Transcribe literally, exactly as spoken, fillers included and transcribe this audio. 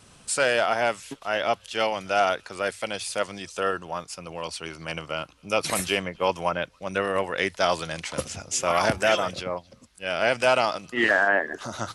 Say I have I upped Joe on that because I finished seventy-third once in the World Series main event. That's when Jamie Gold won it when there were over eight thousand entrants. So wow, I have that really? on Joe. Yeah, I have that on. Yeah.